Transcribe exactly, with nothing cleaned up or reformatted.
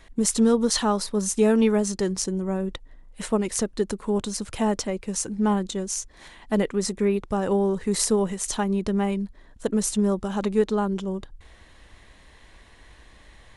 Mister Milbur's house was the only residence in the road, if one accepted the quarters of caretakers and managers, and it was agreed by all who saw his tiny domain that Mister Milbur had a good landlord.